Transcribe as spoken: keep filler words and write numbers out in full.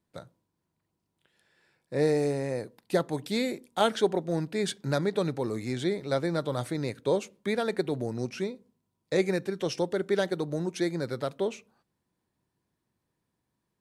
Ε, και από εκεί άρχισε ο προπονητής να μην τον υπολογίζει, δηλαδή να τον αφήνει εκτός. Πήρανε και τον Μπονούτσι, έγινε τρίτο στόπερ, πήραν και τον Μπονούτσι, έγινε τέταρτος.